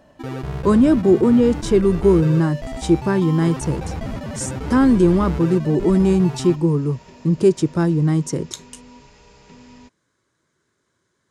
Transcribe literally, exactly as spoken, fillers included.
Onye bụ onye chelu goolu na Chippa United? Stanley Nwabali bụ onye nche goolu nke Chippa United.